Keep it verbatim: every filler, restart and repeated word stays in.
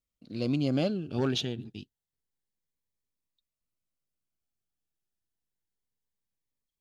لامين يامال هو اللي شايل البيت.